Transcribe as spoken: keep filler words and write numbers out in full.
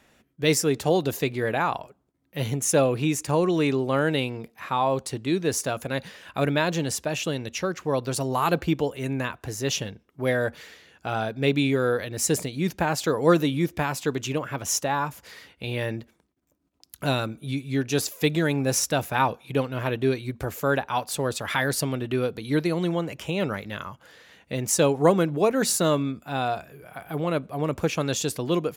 basically told to figure it out. And so he's totally learning how to do this stuff. And I, I would imagine, especially in the church world, there's a lot of people in that position where uh, maybe you're an assistant youth pastor or the youth pastor, but you don't have a staff, and um, you, you're just figuring this stuff out. You don't know how to do it. You'd prefer to outsource or hire someone to do it, but you're the only one that can right now. And so, Roman, what are some? Uh, I want to I want to push on this just a little bit